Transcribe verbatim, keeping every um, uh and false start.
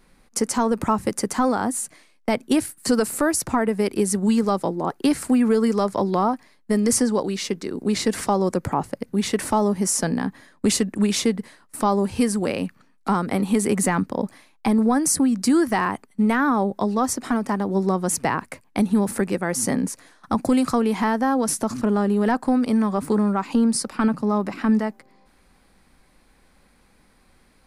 to tell the Prophet to tell us that if, so the first part of it is we love Allah. If we really love Allah, then this is what we should do. We should follow the Prophet. We should follow his sunnah. We should, we should follow his way um, and his example. And once we do that, now Allah subhanahu wa ta'ala will love us back and he will forgive our sins. أقول قولي هذا واستغفر الله لي ولكم إنه غفور رحيم سبحانك الله وبحمدك